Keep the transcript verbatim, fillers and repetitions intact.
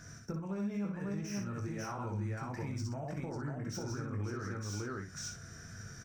The Millennium edition of the album contains multiple remixes in the lyrics.